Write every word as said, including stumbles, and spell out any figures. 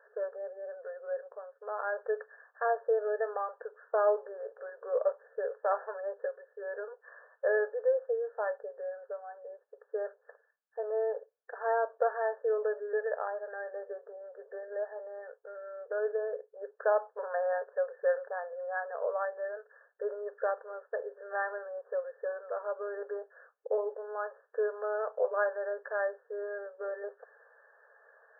söyleyebilirim duygularım konusunda. Artık her şeye böyle mantıksal bir duygu akışı sağlamaya çalışıyorum. Ee, bir de şeyi fark ediyorum zaman geçtikçe. Hani hayatta her şey olabilir, aynen öyle dediğim gibi ve hani böyle yıpratmamaya çalışıyorum kendimi. Yani olayların beni yıpratmasına izin vermemeye çalışıyorum. Daha böyle bir olgunlaştığımı, olaylara karşı böyle